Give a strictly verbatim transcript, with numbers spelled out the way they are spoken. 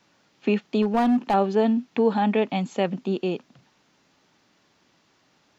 fifty one thousand two hundred and seventy eight